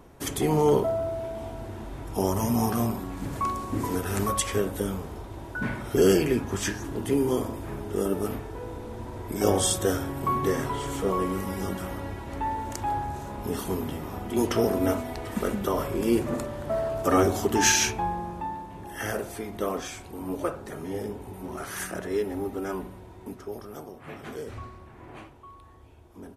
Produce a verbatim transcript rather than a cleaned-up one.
گفتیم و آرام آرام مرحمت کردم. خیلی کوچیک بودیم ما، تقریبا یازده ده سالی میادم میخوندیم. اینطور نبود و داهی برای خودش حرفی داشت، مقدمه مؤخره نمیدونم، اینطور نبود. من